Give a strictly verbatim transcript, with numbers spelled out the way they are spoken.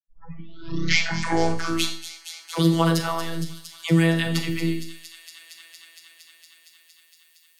After all, Bruce, there was one Italian, he ran M T V.